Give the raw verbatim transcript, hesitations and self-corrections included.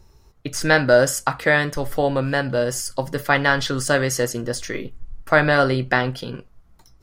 Its members are current or former members of the financial services industry, primarily banking.